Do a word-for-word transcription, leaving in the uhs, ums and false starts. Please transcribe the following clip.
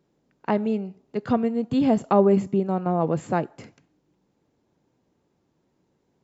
I mean the community has always been on our side